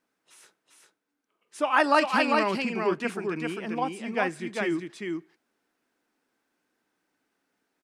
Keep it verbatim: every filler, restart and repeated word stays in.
So I like so hanging I like around with people who are different than me, and lots of you guys do too.